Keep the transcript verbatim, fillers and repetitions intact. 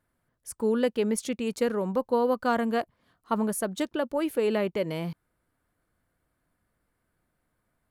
ஸ்கூல்ல chemistry teacher ரொம்ப கோவக்காரங்க, அவங்க சப்ஜெக்ட்ல போய் ஃபெயில் ஆயிட்டனே.